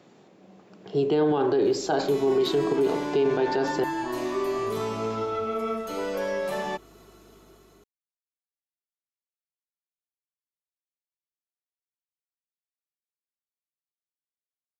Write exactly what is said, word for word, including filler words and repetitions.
He then wondered if such information could be obtained by just sending